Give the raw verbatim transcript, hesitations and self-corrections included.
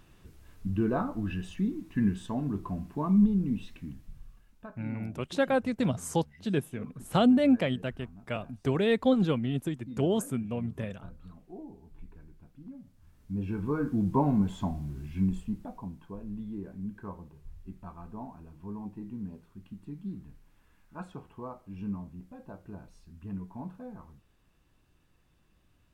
De là où je suis, tu ne sembles qu'un point minuscule. うーん、どちらかというと、まあ、そっちですよね。さんねんかんいた結果、奴隷根性身についてどうすんのみたいな。Mais je vole où bon me semble. Je ne suis pas comme toi, lié à une corde et paradant à la volonté du maître qui te guide. Rassure-toi, je n'envie pas ta place, bien au contraire.